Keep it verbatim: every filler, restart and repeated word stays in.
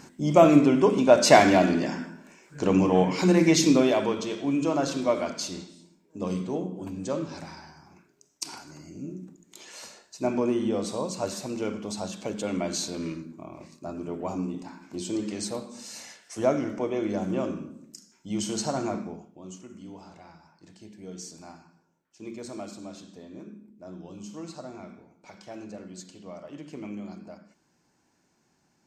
이방인들도 이같이 아니하느냐? 그러므로 하늘에 계신 너희 아버지의 온전하심과 같이 너희도 온전하라. 아멘. 지난번에 이어서 사십삼 절부터 사십팔 절 말씀 어, 나누려고 합니다. 예수님께서 구약율법에 의하면 이웃을 사랑하고 원수를 미워하라 이렇게 되어 있으나 주님께서 말씀하실 때에는 나는 원수를 사랑하고 박해하는 자를 위해서 기도하라 이렇게 명령한다.